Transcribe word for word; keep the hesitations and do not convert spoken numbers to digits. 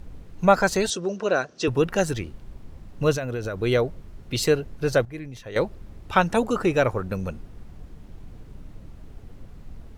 माखासे सुबुंफोरा जोबोद गाज्रि। मोजां रोजाबैयाव बिसोर रोजाबगिरिनि सायाव फानथाव गोखै गारहरदोंमोन।